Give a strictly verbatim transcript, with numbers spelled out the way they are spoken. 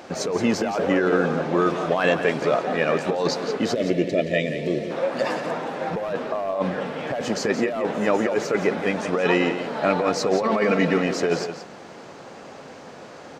So he's out here and we're lining things up, you know, as well as he's having a good time hanging in the booth. But um, Patrick said, yeah, you know, we got to start getting things ready. And I'm going, so what am I going to be doing? He says,